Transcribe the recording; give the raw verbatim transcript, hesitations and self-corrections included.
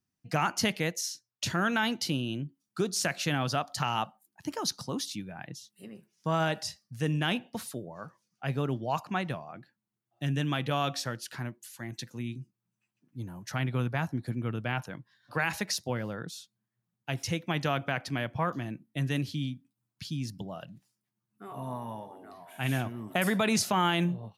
got tickets, turned nineteen, good section. I was up top. I think I was close to you guys. Maybe. But the night before, I go to walk my dog, and then my dog starts kind of frantically, you know, trying to go to the bathroom. He couldn't go to the bathroom. Graphic spoilers. I take my dog back to my apartment, and then he pees blood. Oh, no. I know. Shoot. Everybody's fine. Oh.